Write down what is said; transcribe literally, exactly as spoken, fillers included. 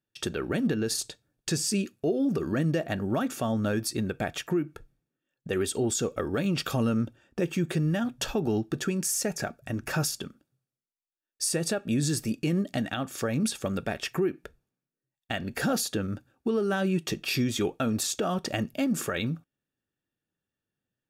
to the render list to see all the render and write file nodes in the batch group. There is also a range column that you can now toggle between setup and custom. Setup uses the in and out frames from the batch group, and custom will allow you to choose your own start and end frame.